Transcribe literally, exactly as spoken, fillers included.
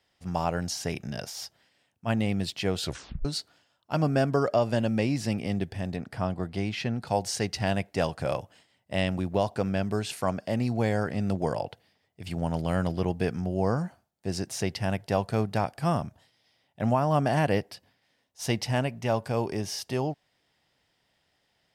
modern Satanists. My name is Joseph Rose. I'm a member of an amazing independent congregation called Satanic Delco, and we welcome members from anywhere in the world. If you want to learn a little bit more, visit satanic delco dot com. And while I'm at it, Satanic Delco is still